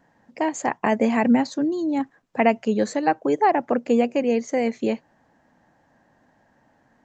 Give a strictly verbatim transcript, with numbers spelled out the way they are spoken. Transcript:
casa a dejarme a su niña para que yo se la cuidara porque ella quería irse de fiesta.